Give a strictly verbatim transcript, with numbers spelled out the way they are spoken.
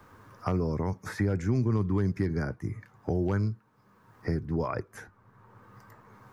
A loro si aggiungono due impiegati, Owen e Dwight.